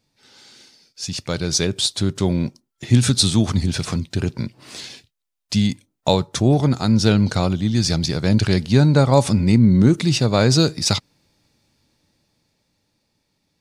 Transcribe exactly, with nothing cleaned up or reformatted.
sich bei der Selbsttötung Hilfe zu suchen, Hilfe von Dritten. Die Autoren Anselm, Carle, Lilie, Sie haben sie erwähnt, reagieren darauf und nehmen möglicherweise, ich sage